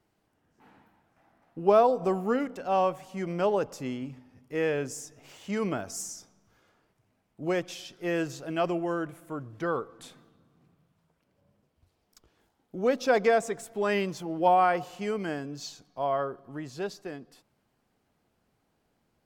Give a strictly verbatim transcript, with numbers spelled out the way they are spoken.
Well, the root of humility is humus, which is another word for dirt. Which, I guess, explains why humans are resistant